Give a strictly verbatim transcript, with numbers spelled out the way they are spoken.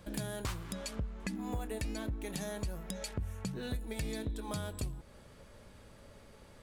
I can do more than I can handle. Lick me a tomato.